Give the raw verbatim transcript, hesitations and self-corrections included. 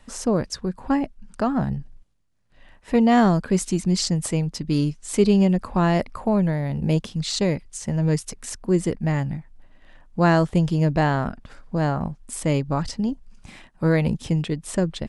sorts were quite gone. For now, Christie's mission seemed to be sitting in a quiet corner and making shirts in the most exquisite manner, while thinking about, well, say botany, or any kindred subject.